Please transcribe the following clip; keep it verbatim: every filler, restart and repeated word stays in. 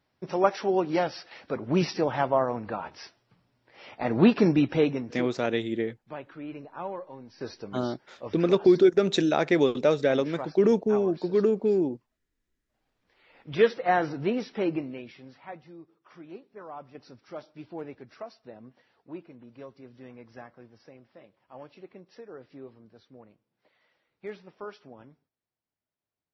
Intellectual, yes, but we still have our own gods. And we can be pagan too, वो सारे हीरे by creating our own systems हाँ, of तो मतलब कोई तो एकदम चिल्ला के बोलता है उस डायलॉग में कुकुडू कू कुकुडू कू. Just as these pagan nations had to create their objects of trust before they could trust them, we can be guilty of doing exactly the same thing. I want you to consider a few of them this morning. Here's the first one.